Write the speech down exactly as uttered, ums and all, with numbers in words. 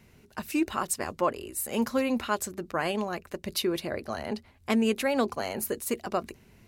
a few parts of our bodies, including parts of the brain like the pituitary gland and the adrenal glands that sit above the